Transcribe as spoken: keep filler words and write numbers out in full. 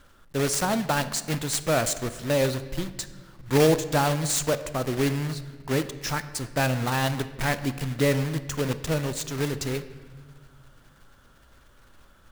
There were sandbanks interspersed with layers of peat, broad downs swept by the winds, great tracts of barren land apparently condemned to an eternal sterility.